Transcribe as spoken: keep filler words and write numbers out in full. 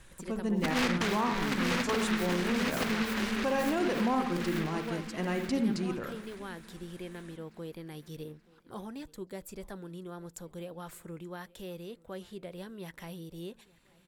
of the neck and dropped from the firstborn window. But I know that Margaret didn't like it, and I didn't either. Oho nĩ atungatire ta mũnini wa mũtongoria wa bũrũri wa kerĩ kwa ihinda rĩa mĩaka ĩrĩ